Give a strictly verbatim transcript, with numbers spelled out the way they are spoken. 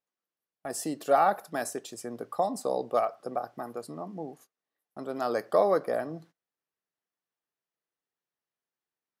I see dragged messages in the console, but the Backman does not move. And when I let go again,